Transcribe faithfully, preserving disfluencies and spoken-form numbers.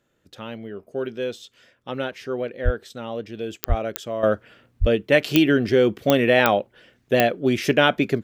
the time we recorded this. I'm not sure what Eric's knowledge of those products are, but Deck Heater and Joe pointed out that we should not be comparing